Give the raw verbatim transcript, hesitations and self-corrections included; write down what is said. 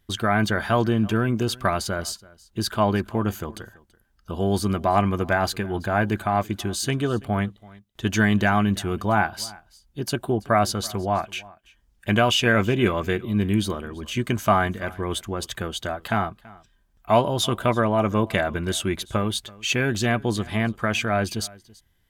grinds are held in during this process is called a portafilter. The holes in the bottom of the basket will guide the coffee to a singular point to drain down into a glass. It's a cool process to watch, and I'll share a video of it in the newsletter, which you can find at roast west coast dot com. I'll also cover a lot of vocab in this week's post, share examples of hand pressurized